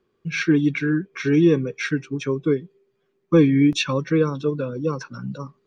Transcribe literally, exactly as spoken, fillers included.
是一支职业美式足球队，位于乔治亚州的亚特兰大。